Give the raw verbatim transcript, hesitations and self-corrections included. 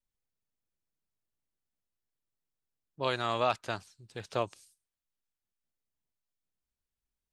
Bueno, basta. Stop.